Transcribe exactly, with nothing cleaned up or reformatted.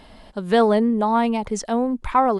A villain gnawing at his own powerlessness.